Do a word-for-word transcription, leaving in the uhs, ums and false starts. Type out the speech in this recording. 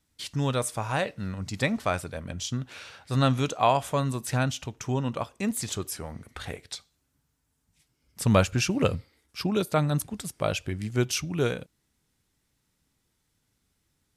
nicht nur das Verhalten und die Denkweise der Menschen, sondern wird auch von sozialen Strukturen und auch Institutionen geprägt. Zum Beispiel Schule. Schule ist da ein ganz gutes Beispiel. Wie wird Schule